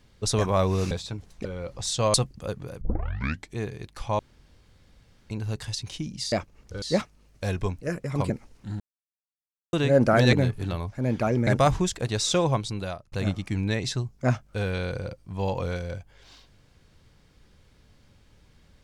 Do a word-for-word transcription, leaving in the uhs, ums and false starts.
Og så var jeg bare ude af Christian. Øh, og så, så øh, et kop, en der hedder Christian Kies. Ja. Øh, ja. Album. Ja, jeg ham kender. Mm. Det ikke, han er en dejlig mand. Eller noget. Han er en dejlig mand. Jeg kan bare huske, at jeg så ham sådan der, da jeg ja. gik i gymnasiet. Ja. Øh, hvor... Øh,